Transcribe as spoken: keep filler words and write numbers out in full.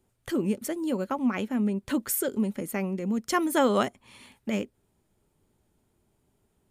thử nghiệm rất nhiều cái góc máy và mình thực sự mình phải dành đến một trăm giờ ấy để